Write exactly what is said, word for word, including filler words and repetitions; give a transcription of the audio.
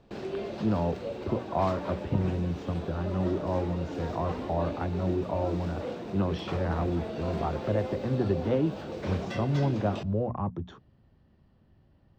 you know, put our opinion in something. I know we all want to say our part. I know we all want to, you know, share how we feel about it. But at the end of the day, when someone got more opportunity,